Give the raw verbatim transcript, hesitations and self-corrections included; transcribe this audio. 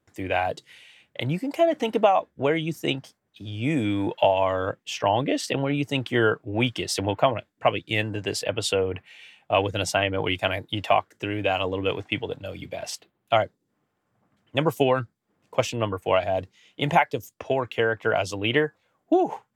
through that. And you can kind of think about where you think you are strongest and where you think you're weakest. And we'll kind of probably end this episode uh, with an assignment where you kind of you talk through that a little bit with people that know you best. All right. Number four, question number four I had, impact of poor character as a leader. Whew,